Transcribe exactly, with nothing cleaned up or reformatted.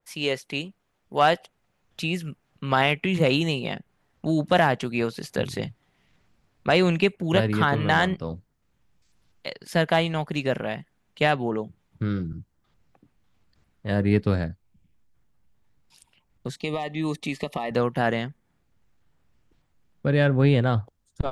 C S T, वह चीज minority है ही नहीं है, वो ऊपर आ चुकी है उस स्तर से। भाई उनके पूरा यार ये तो मैं खानदान मानता हूँ। अ, सरकारी नौकरी कर रहा है, क्या बोलो। हम्म। यार ये तो है। उसके बाद भी उस चीज का फायदा उठा रहे हैं। पर यार वही है ना,